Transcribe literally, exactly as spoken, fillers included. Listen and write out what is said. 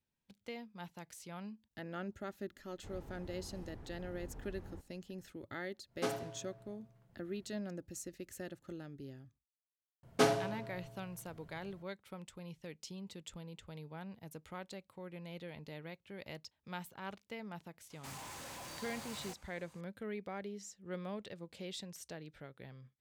Arte más acción, a non-profit cultural foundation that generates critical thinking through art based in Choco, a region on the Pacific side of Colombia. Ana Garzón Sabogal worked from twenty thirteen to twenty twenty-one as a project coordinator and director at Más Arte Más Acción. Currently, she's part of Mercury Body's Remote Evocation Study Program.